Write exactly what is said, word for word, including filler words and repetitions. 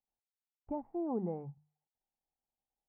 Café au lait.